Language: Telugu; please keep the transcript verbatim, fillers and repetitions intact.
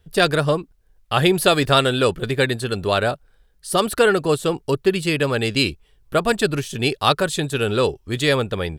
సత్యాగ్రహం, అహింసా విధానంలో ప్రతిఘటించడం ద్వారా సంస్కరణ కోసం ఒత్తిడి చేయడం అనేది ప్రపంచ దృష్టిని ఆకర్షించడంలో విజయవంతమైంది.